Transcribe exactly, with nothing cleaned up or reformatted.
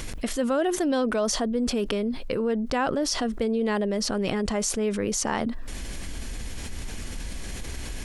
If the vote of the mill girls had been taken, it would doubtless have been unanimous on the anti-slavery side.